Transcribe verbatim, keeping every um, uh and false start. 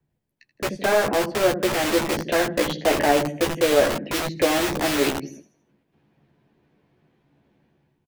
The star also represented the starfish that guides the sailor through storms and reefs.